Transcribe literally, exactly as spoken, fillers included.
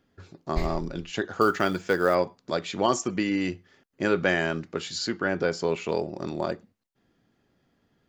um, and tr- her trying to figure out, like, she wants to be in a band, but she's super antisocial and like